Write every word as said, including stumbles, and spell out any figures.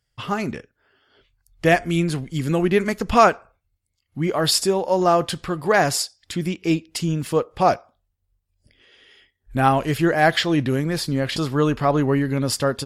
behind it. That means even though we didn't make the putt, we are still allowed to progress to the eighteen-foot putt. Now, if you're actually doing this, and you actually, this is really probably where you're going to start to